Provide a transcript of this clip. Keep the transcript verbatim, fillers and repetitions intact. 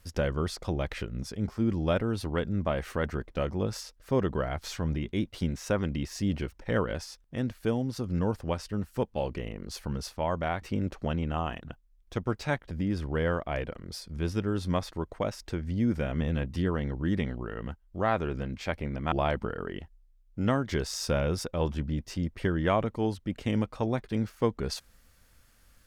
diverse collections include letters written by Frederick Douglass, photographs from the eighteen seventy Siege of Paris, and films of Northwestern football games from as far back as eighteen twenty-nine. To protect these rare items, visitors must request to view them in a Deering reading room rather than checking them out in the library. Nargis says L G B T periodicals became a collecting focus